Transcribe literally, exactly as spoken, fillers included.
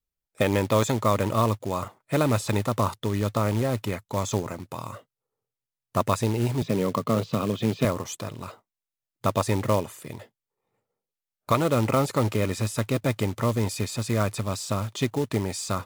Ennen toisen kauden alkua elämässäni tapahtui jotain jääkiekkoa suurempaa. Tapasin ihmisen, jonka kanssa halusin seurustella. Tapasin Rolfin. Kanadan ranskankielisessä Quebecin provinssissa sijaitsevassa Chicoutimissä